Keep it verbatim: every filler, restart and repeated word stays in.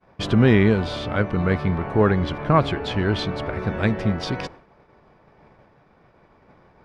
To me, as I've been making recordings of concerts here since back in nineteen sixty.